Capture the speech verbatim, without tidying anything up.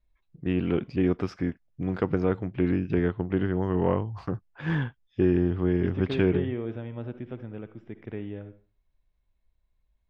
Y, lo- y hay otras que nunca pensaba cumplir y llegué a cumplir y fue como, wow. Eh, ¿Y fue, usted fue cree que le chévere. dio esa misma satisfacción de la que usted creía?